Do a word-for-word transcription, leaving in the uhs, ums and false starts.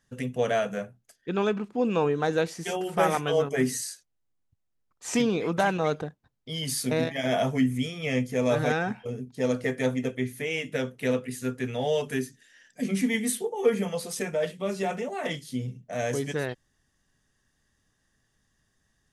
temporada. Eu não lembro por nome, mas acho que É se tu o falar das mais ou menos. notas. Que Sim, o tem, da que tem- nota. isso, que É, tem a, a Ruivinha, que ela vai, aham. que ela quer ter a vida perfeita, porque ela precisa ter notas. A gente vive isso hoje, é uma sociedade baseada em like. As Pois pessoas é.